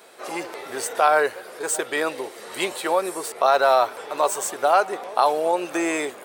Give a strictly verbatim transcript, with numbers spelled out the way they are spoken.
e de estar recebendo vinte ônibus para a nossa cidade, aonde